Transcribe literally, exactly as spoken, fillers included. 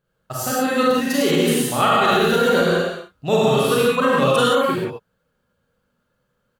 ଆଶା କରିନଥିଲି ଯେ ଏହି ସ୍ମାର୍ଟ ରେଫ୍ରିଜରେଟର ମୋ ଗ୍ରୋସରୀ ଉପରେ ନଜର ରଖିବ।